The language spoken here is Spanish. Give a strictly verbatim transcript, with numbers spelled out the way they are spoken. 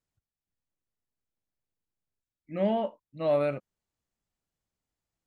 No, no, a ver.